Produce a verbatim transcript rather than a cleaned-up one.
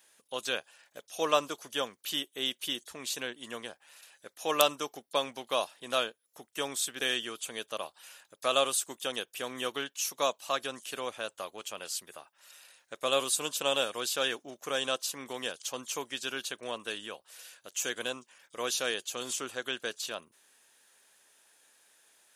어제 폴란드 국영 피에이피 통신을 인용해 폴란드 국방부가 이날 국경수비대의 요청에 따라 벨라루스 국경에 병력을 추가 파견키로 했다고 전했습니다. 벨라루스는 지난해 러시아의 우크라이나 침공에 전초기지를 제공한 데 이어 최근엔 러시아의 전술핵을 배치한